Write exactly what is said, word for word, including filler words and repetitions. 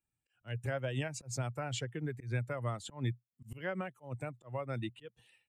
un travaillant, ça s'entend à chacune de tes interventions. On est vraiment content de t'avoir dans l'équipe.